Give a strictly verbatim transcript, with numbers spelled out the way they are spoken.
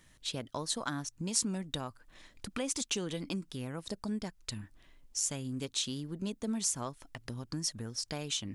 She had also asked Miss Murdoch to place the children in care of the conductor, saying that she would meet them herself at the Houghtonsville station.